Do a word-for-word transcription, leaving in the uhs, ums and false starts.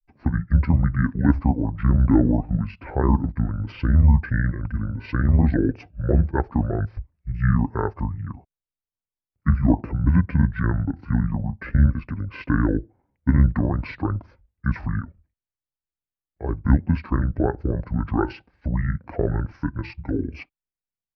For the intermediate lifter or gym goer who is tired of doing the same routine and getting the same results month after month, year after year. If you are committed to the gym but feel your routine is getting stale, then Endurance Strength is for you. I built this training platform to address three common fitness goals.